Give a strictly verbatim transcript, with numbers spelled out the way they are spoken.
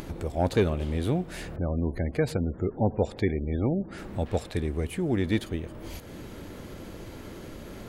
Ça peut rentrer dans les maisons, mais en aucun cas ça ne peut emporter les maisons, emporter les voitures ou les détruire.